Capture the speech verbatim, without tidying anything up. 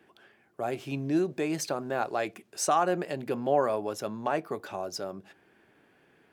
right? He knew based on that, like Sodom and Gomorrah was a microcosm